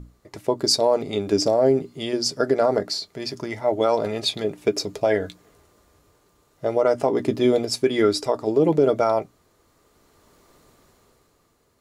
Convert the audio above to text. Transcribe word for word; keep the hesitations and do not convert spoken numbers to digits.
to focus on in design is ergonomics, basically how well an instrument fits a player. And what I thought we could do in this video is talk a little bit about